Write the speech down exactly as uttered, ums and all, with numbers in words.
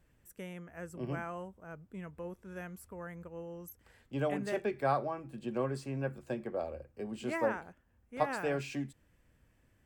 game as mm-hmm. well. Uh, you know, both of them scoring goals. You know, when that, Tippett got one, did you notice he didn't have to think about it? It was just yeah, like, puck's yeah. there, shoots.